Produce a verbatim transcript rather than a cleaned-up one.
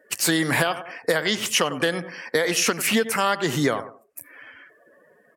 zu ihm, Herr, er riecht schon, denn er ist schon vier Tage hier.